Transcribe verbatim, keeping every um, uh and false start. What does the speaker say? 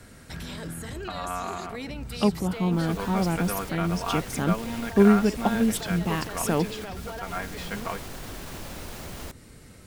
Oklahoma, Colorado Springs, Gypsum, but we would always come back, so